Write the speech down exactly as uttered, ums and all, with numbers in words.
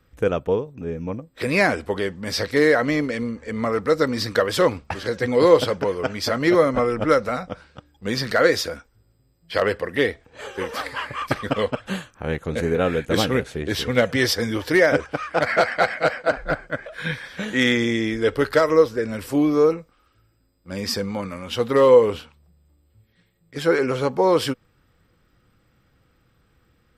¿El apodo de mono? Genial, porque me saqué, a mí en, en Mar del Plata me dicen cabezón, o sea, tengo dos apodos. Mis amigos de Mar del Plata me dicen cabeza. Ya ves por qué. Tengo, a ver, considerable el tamaño. Es, un, sí, es sí. una pieza industrial. Y después Carlos, en el fútbol, me dicen mono. Nosotros, eso, los apodos